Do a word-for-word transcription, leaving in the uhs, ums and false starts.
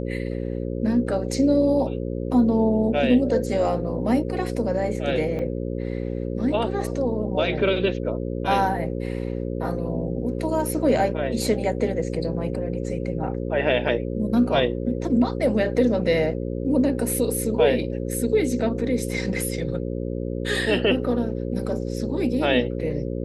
なんかうちの、あの子はい。供たちはあのマインクラフトが大好きはい。で、マインクあ、ラフトマイクも、ラですか？はい。はい、あの夫がすごいあいはい。一緒にやってるんですけど、マイクラについてが。はいはいはい。もうなんか、はい。多分何年もやってるので、もうなんかす、すごはい。い、すごい時間プレイしてるんですよ。だから、なんかすごいゲーはい。ムって